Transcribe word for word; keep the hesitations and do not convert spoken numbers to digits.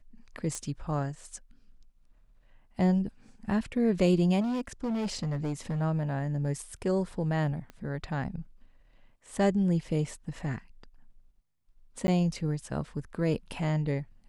Christie paused. And after evading any explanation of these phenomena in the most skillful manner for a time, suddenly faced the fact, saying to herself with great candor